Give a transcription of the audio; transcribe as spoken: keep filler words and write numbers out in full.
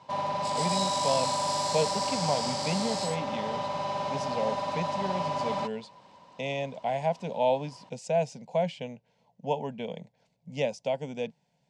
Everything was fun. But look at mine. We've been here for eight years. This is our fifth year as exhibitors. And I have to always assess and question what we're doing. Yes, Dock of the Dead